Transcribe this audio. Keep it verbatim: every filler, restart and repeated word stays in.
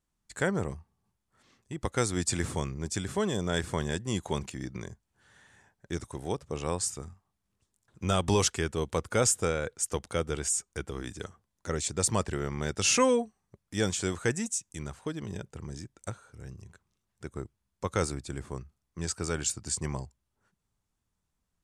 камеру и показываю телефон. На телефоне, на айфоне одни иконки видны. Я такой, вот, пожалуйста. На обложке этого подкаста стоп-кадр из этого видео. Короче, досматриваем мы это шоу. Я начинаю выходить, и на входе меня тормозит охранник. Такой, показывай телефон. Мне сказали, что ты снимал.